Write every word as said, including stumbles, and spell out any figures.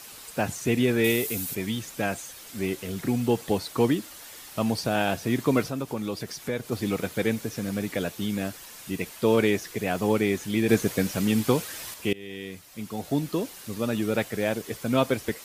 esta serie de entrevistas de El Rumbo Post-COVID. Vamos a seguir conversando con los expertos y los referentes en América Latina, directores, creadores, líderes de pensamiento, que en conjunto nos van a ayudar a crear esta nueva perspectiva